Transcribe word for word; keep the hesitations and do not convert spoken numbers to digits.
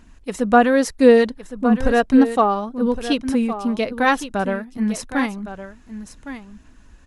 If the butter is good, if the butter when put up good, in the fall, it will keep till you can get grass butter in the spring.